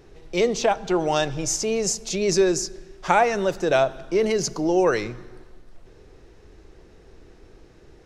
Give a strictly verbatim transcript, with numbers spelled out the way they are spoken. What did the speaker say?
In chapter one, he sees Jesus high and lifted up in his glory.